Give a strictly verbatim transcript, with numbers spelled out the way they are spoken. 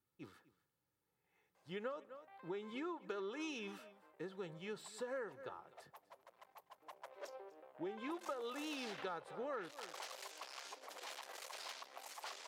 You know, when you believe is when you serve God. When you believe God's word,